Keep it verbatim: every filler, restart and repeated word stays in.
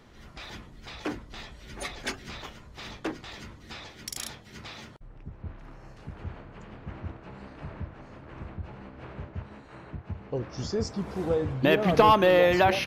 Oh, tu sais ce qui pourrait être bien. Mais putain, mais lâche.